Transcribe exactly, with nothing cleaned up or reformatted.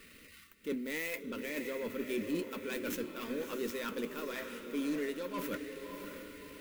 कि मैं बगैर जॉब ऑफर के भी अप्लाई कर सकता हूं। अब जैसे यहाँ पे लिखा हुआ है कि you need a job offer,